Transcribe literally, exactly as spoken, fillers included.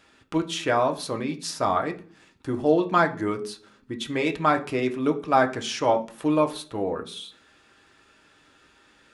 put shelves on each side to hold my goods, which made my cave look like a shop full of stores.